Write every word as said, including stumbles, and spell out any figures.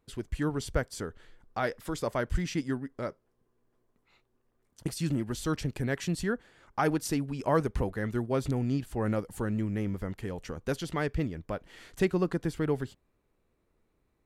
with pure respect, sir. I first off, I appreciate your, uh, excuse me, research and connections here. I would say we are the program. There was no need for another for a new name of M K Ultra. That's just my opinion. But take a look at this right over here.